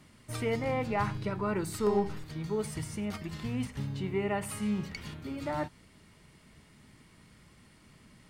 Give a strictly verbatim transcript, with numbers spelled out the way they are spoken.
Se negar que agora eu sou quem você sempre quis te ver assim, linda.